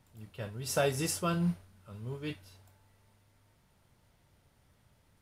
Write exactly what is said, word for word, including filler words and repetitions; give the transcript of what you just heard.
You can resize this one and move it.